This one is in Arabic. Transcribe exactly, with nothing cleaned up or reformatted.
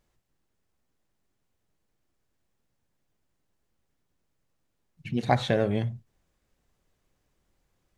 مش مدحت شلبي يعني.